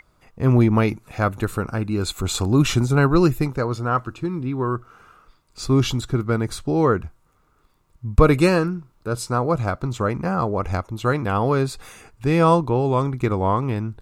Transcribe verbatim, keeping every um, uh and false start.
and we might have different ideas for solutions. And I really think that was an opportunity where solutions could have been explored. But again, that's not what happens right now. What happens right now is they all go along to get along, and